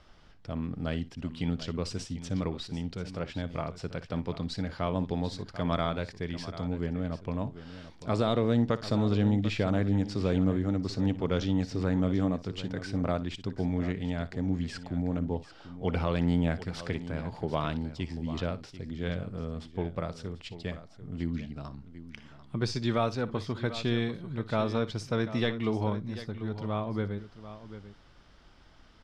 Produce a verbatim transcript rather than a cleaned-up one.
tam najít dutinu třeba se sícem rousným, to je strašné práce, tak tam potom si nechávám pomoct od kamaráda, který se tomu věnuje naplno. A zároveň pak samozřejmě, když já najdu něco zajímavého nebo se mně podaří něco zajímavého natočit, tak jsem rád, když to pomůže i nějakému výzkumu nebo odhalení nějakého skrytého chování těch zvířat, takže spolupráci určitě využívám. Aby si diváci a posluchači dokázali představit, jak dlouho něco takového trvá objevit.